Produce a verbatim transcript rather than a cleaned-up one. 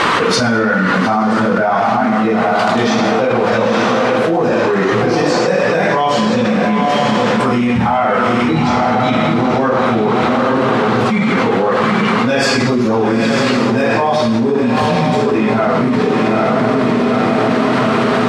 the senator and congressman about trying to get additional federal help for that bridge, because it's, that, that crossing is in the need for the entire, the entire work for the future for work. And that's includes the whole region. That crossing will be huge for the entire region.